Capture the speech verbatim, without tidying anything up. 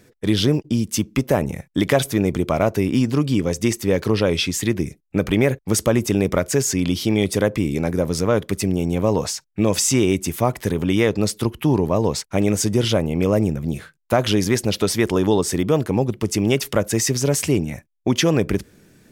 режим и тип питания, лекарственные препараты и другие воздействия окружающей среды. Например, воспалительные процессы или химиотерапия иногда вызывают потемнение волос. Но все эти факторы влияют на структуру волос, а не на содержание меланина в них. Также известно, что светлые волосы ребенка могут потемнеть в процессе взросления. Ученые предполагают,